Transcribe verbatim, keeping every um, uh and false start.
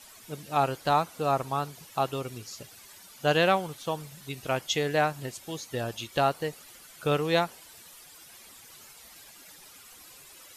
îmi arăta că Armand adormise. Dar era un somn dintre acelea nespus de agitate, căruia